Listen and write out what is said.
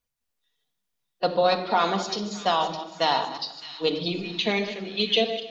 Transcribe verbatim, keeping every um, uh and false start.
The boy promised himself that, when he returned from Egypt,